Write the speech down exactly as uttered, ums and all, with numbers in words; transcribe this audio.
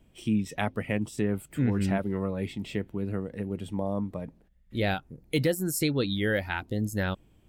he's apprehensive towards mm-hmm. having a relationship with her with his mom, but yeah, it doesn't say what year it happens. Now,